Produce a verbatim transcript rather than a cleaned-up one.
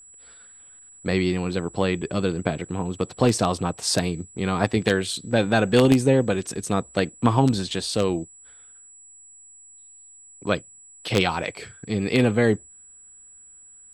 maybe anyone's ever played other than Patrick Mahomes, but the play style is not the same. You know, I think there's that, that ability's there, but it's it's not like Mahomes is just so like chaotic in, in a very